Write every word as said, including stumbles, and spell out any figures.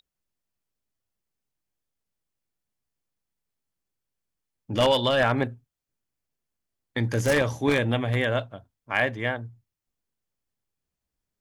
لا والله يا عم، انت زي اخويا انما هي لا عادي يعني.